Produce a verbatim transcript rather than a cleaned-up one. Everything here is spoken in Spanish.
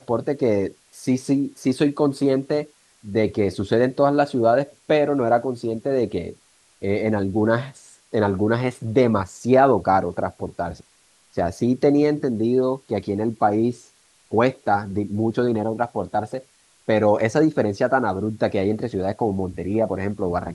transporte que sí, sí, sí soy consciente de que sucede en todas las ciudades, pero no era consciente de que eh, en algunas, en algunas es demasiado caro transportarse. O sea, sí tenía entendido que aquí en el país cuesta di- mucho dinero transportarse, pero esa diferencia tan abrupta que hay entre ciudades como Montería, por ejemplo, o